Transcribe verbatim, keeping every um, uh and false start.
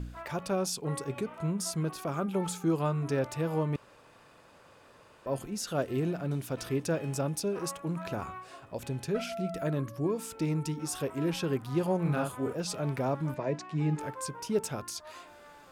Katars und Ägyptens mit Verhandlungsführern der Terror. Auch Israel einen Vertreter entsandte, ist unklar. Auf dem Tisch liegt ein Entwurf, den die israelische Regierung nach U S-Angaben weitgehend akzeptiert hat.